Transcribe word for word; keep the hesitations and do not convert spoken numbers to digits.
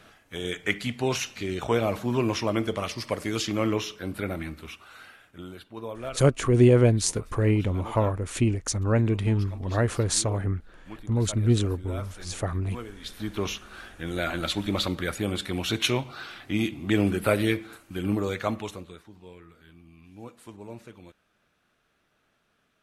eh, equipos que juegan al fútbol no solamente para sus partidos, sino en los entrenamientos. Les puedo hablar... Such were the events that preyed on the heart of Felix and rendered him, when I first saw him, the most miserable of his family. Nueve distritos en, la, en las últimas ampliaciones que hemos hecho, y viene un detalle del número de campos tanto de fútbol, en, fútbol once como